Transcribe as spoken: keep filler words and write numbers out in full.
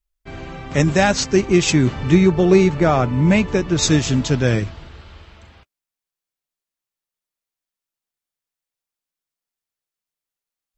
And that's the issue. Do you believe God? Make that decision today.